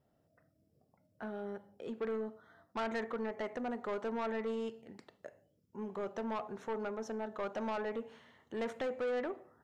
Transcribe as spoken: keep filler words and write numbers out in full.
ఇప్పుడు మాట్లాడుకున్నట్టయితే మనకు Gautam already Gautam four members ఉన్నారు. గౌతమ్ ఆల్రెడీ లెఫ్ట్ అయిపోయాడు.